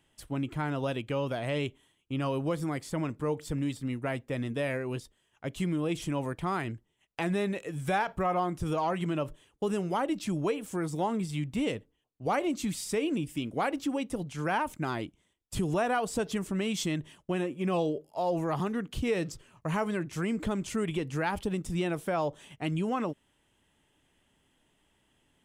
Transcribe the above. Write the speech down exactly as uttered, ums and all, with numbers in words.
when he kind of let it go that, hey, you know, it wasn't like someone broke some news to me right then and there. It was accumulation over time. And then that brought on to the argument of, well, then why did you wait for as long as you did? Why didn't you say anything? Why did you wait till draft night to let out such information when, you know, over one hundred kids are having their dream come true to get drafted into the N F L, and you want to